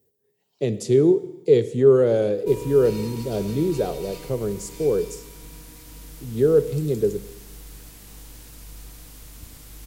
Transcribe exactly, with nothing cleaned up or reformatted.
And two, if you're a if you're a, a news outlet covering sports, your opinion doesn't